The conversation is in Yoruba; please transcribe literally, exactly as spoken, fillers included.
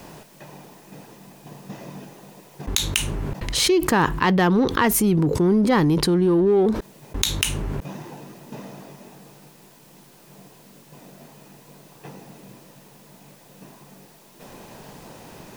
Chika, Adamu àti Ìbùkún ń jà nítorí owó.